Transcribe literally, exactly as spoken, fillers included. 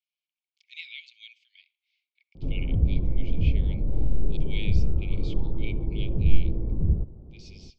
And yeah, that was a win for me. It's funny, I feel like I'm usually sharing all the ways that I screw up. I'm not, uh, this is